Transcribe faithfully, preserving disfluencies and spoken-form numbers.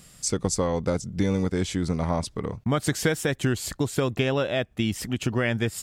sickle cell that's dealing with issues in the hospital. Much success at your sickle cell gala at the Signature Grand this